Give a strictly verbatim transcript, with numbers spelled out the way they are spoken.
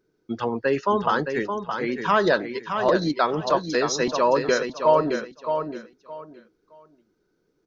唔同地方版權，其他人亦可以等作者死咗若干年